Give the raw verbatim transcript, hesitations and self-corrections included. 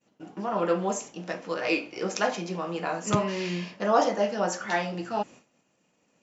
one of the most impactful like it was life changing for me lah so when I watch the entire film I was crying because